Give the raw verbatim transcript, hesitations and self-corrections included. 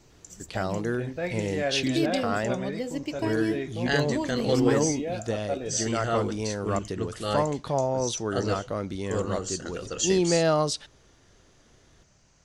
your calendar and choose a time where you don't know that you're not going to be interrupted with phone calls, where you're not going to be interrupted with emails.